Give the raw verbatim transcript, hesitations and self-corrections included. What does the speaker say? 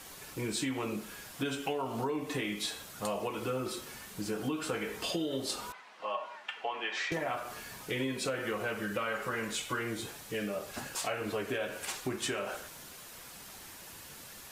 You can see when this arm rotates, uh, what it does is it looks like it pulls uh, on this shaft, and inside you'll have your diaphragm, springs, and uh, items like that, which uh,